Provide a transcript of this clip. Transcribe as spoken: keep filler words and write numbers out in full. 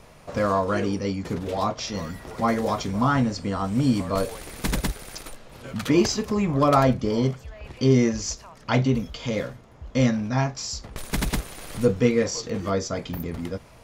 there already that you could watch, and why you're watching mine is beyond me, but basically what I did is I didn't care, and that's the biggest advice I can give you.